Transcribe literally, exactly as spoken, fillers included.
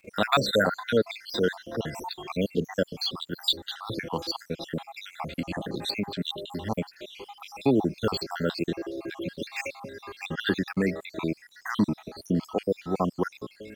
make